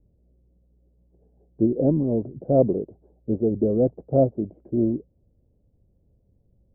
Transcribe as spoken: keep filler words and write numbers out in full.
The Emerald Tablet is a direct passage to